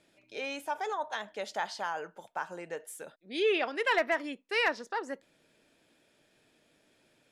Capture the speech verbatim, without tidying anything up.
Et ça fait longtemps que je t'achale pour parler de ça. Oui, on est dans la vérité. J'espère que vous êtes...